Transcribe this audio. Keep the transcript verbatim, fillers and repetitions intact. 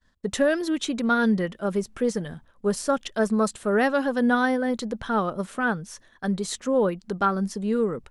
The terms which he demanded of his prisoner were such as must forever have annihilated the power of France and destroyed the balance of Europe.